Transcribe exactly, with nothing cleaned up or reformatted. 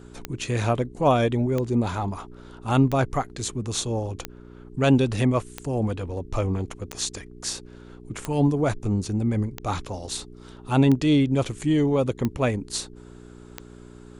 which he had acquired in wielding the hammer, and by practice with the sword, rendered him a formidable opponent with the sticks, which formed the weapons in the mimic battles, and indeed not a few were the complaints